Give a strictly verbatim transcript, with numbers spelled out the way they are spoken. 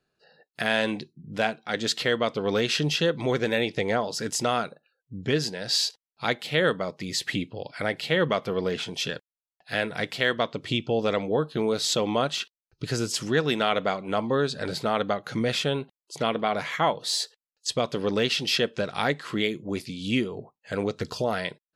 and that I just care about the relationship more than anything else. It's not business. I care about these people and I care about the relationship and I care about the people that I'm working with so much because it's really not about numbers and it's not about commission. It's not about a house. It's about the relationship that I create with you and with the client.